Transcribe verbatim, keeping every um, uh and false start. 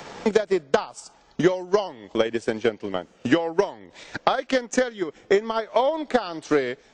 that it does. You're wrong, ladies and gentlemen. You're wrong. I can tell you, in my own country,